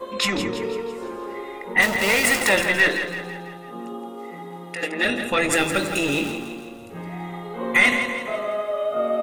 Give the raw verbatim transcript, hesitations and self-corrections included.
Q, and there is a terminal, terminal for example A, and